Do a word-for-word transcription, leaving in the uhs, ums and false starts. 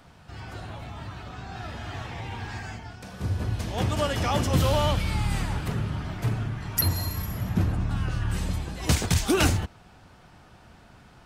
我覺得你搞錯咗啊！